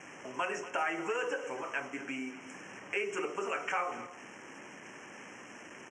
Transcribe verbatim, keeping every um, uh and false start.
money is diverted from an M D B into the personal account